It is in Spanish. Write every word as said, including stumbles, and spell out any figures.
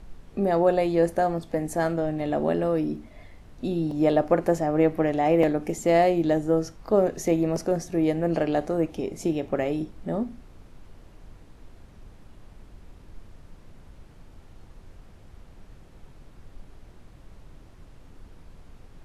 Mi abuela y yo estábamos pensando en el abuelo y, y ya la puerta se abrió por el aire o lo que sea y las dos co- seguimos construyendo el relato de que sigue por ahí, ¿no?